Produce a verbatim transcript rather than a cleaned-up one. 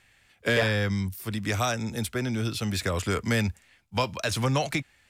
Ja. Øhm, fordi vi har en, en spændende nyhed, som vi skal afsløre. Men hvor, altså, hvornår gik